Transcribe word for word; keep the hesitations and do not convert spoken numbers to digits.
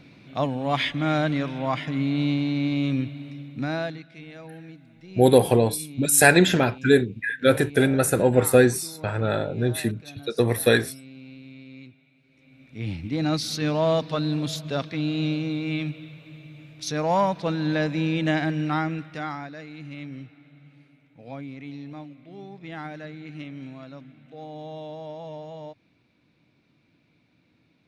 الرحمن الرحيم مالك يوم الدين. موضة وخلاص، بس هنمشي مع الترند. يعني دلوقتي الترند مثلا اوفر سايز، فاحنا نمشي بتيشيرتات اوفر سايز. اهدنا الصراط المستقيم صراط الذين أنعمت عليهم غير المغضوب عليهم ولا الضالين.